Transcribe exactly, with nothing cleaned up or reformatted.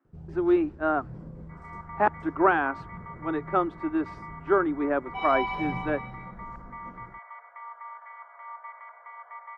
that we uh, have to grasp when it comes to this journey we have with Christ is that